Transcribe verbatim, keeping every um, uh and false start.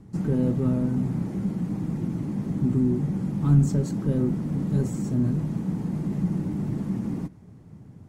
subscriber do unsubscribe this channel.